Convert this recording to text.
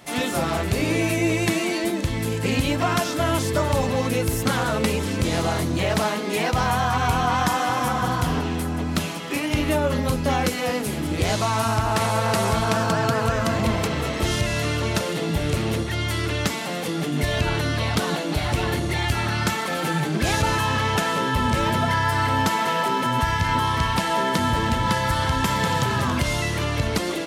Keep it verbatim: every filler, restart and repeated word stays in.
Звони, и не важно, что будет с нами. Небо, небо, небо, перевернутое небо.